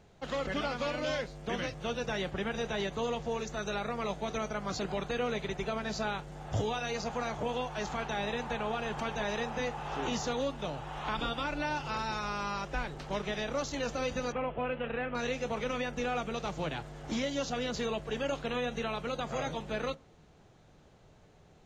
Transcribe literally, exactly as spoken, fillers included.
Cobertura Torres. Dos, de, dos detalles. Primer detalle, todos los futbolistas de la Roma, los cuatro atrás más el portero, le criticaban esa jugada y esa fuera de juego. Es falta de Drente, no vale, es falta de Drente. Sí. Y segundo, a mamarla a tal, porque De Rossi le estaba diciendo a todos los jugadores del Real Madrid que por qué no habían tirado la pelota fuera. Y ellos habían sido los primeros que no habían tirado la pelota fuera con Perrot.